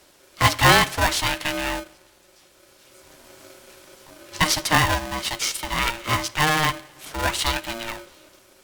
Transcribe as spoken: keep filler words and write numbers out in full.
has God forsaken you? That's the title of the message today. Has God forsaken you?